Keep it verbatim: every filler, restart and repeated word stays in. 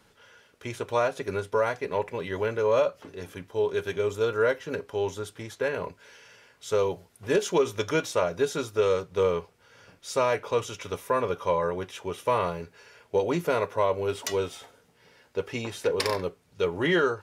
piece of plastic in this bracket and ultimately your window up. If we pull, if it goes the other direction, it pulls this piece down. So this was the good side. This is the the side closest to the front of the car, which was fine. What we found a problem with was the piece that was on the the rear